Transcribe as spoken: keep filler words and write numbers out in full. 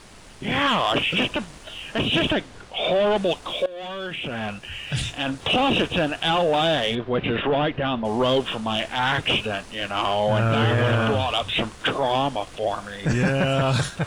Yeah, it's just a, it's just a horrible course, and and plus it's in L A, which is right down the road from my accident, you know, and uh, that yeah. would have brought up some trauma for me. Yeah.